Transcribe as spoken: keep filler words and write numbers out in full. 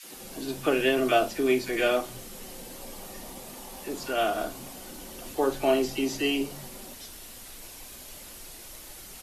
I just put it in about two weeks ago. It's uh, four twenty C C.